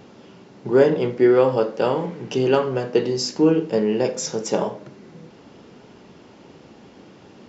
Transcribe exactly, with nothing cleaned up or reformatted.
Grand Imperial Hotel Geylang Methodist School and Lex Hotel